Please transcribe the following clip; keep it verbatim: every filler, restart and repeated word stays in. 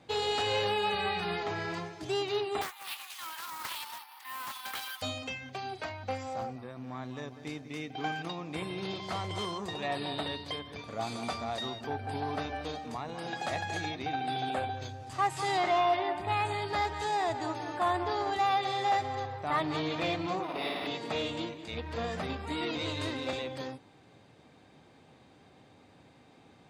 මල පිබිදුණු නිල් කඳු රැල්ලක රන්තරු කුකුරක මල් ඇතිරිල්ලක හසරල් කල්මක දුක් කඳු රැල්ලක තනිරෙමු එයි එක දිපිරිල්ලක